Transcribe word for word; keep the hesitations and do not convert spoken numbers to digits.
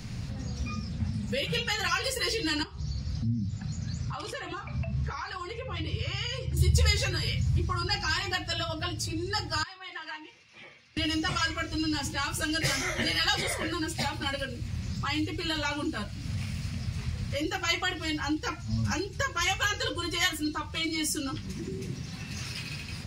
Vehicle మీద రాళ్ళు విసిరేసిండు నన్ను. అవసరమా? కాలు ఉనికిపోయింది. ఏ సిచ్యువేషన్ ఇప్పుడున్న కార్యకర్తల్లో ఒకళ్ళు చిన్న గాయమైనా కానీ నేను ఎంత బాధపడుతున్నాను. నా స్టాఫ్ సంగతి నేను ఎలా చూసుకుంటున్నాను? నా స్టాఫ్ని అడగండి. మా ఇంటి పిల్లల్లాగా ఉంటారు. ఎంత భయపడిపోయింది, అంత అంత భయభ్రాంతులకు గురి చేయాల్సిన తప్పేం చేస్తున్నాం?